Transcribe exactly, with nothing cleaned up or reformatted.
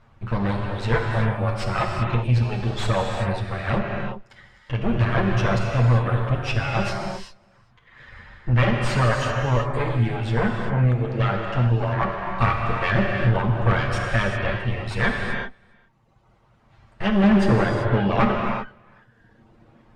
Implement zero point WhatsApp, you can easily do so as well. To do that, just head over to chat, then search for a user whom you would like to block. After that, long press add that user, and then select block.